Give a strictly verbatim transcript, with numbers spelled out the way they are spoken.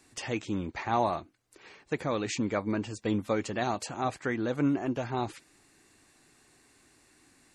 taking power. The coalition government has been voted out after eleven and a half